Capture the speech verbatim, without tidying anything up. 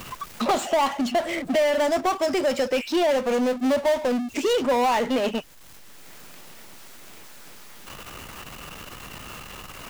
O sea, yo de verdad no puedo contigo, yo te quiero, pero no, no puedo contigo, vale.